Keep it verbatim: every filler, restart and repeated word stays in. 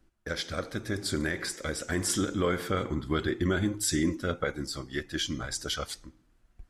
Er startete zunächst als Einzelläufer und wurde immerhin Zehnter bei den sowjetischen Meisterschaften.